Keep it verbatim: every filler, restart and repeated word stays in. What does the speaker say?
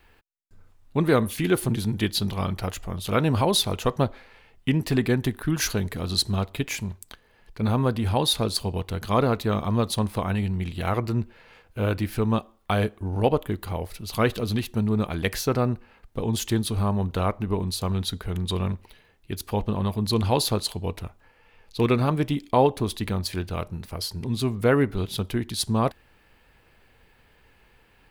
Und wir haben viele von diesen dezentralen Touchpoints. Allein im Haushalt, schaut mal, intelligente Kühlschränke, also Smart Kitchen. Dann haben wir die Haushaltsroboter. Gerade hat ja Amazon vor einigen Milliarden äh, die Firma iRobot gekauft. Es reicht also nicht mehr nur eine Alexa dann bei uns stehen zu haben, um Daten über uns sammeln zu können, sondern jetzt braucht man auch noch unseren Haushaltsroboter. So, dann haben wir die Autos, die ganz viele Daten fassen. Unsere Variables, natürlich die Smart